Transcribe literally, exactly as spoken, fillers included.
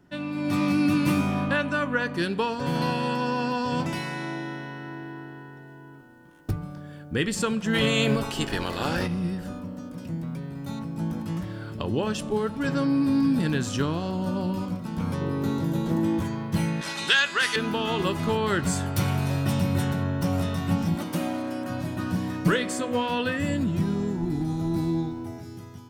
And the wrecking ball. Maybe some dream will keep him alive. A washboard rhythm in his jaw. That wrecking ball of chords breaks a wall in you.